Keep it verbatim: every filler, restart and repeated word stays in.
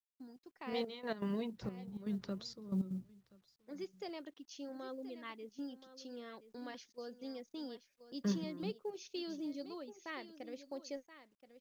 Muito caro. Menina, muito, muito absurdo. Não sei se você lembra que tinha uma lumináriazinha que tinha umas florzinhas assim, e tinha meio que uns fiozinhos de luz, sabe? Que eram as pontinhas